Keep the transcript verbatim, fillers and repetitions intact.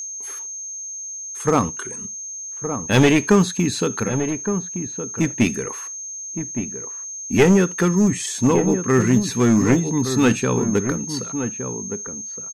Франклин. Франклин. Американский Сократ. Американский Сократ. Эпиграф. Эпиграф. Я не откажусь снова не прожить откажусь свою жизнь с начала до конца. С начала до конца.